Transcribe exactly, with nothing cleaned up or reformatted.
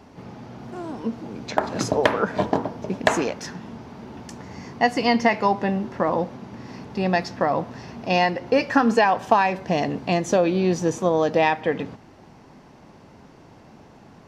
Let me turn this over so you can see it. That's the Antec Open Pro, D M X Pro, and it comes out five pin, and so you use this little adapter to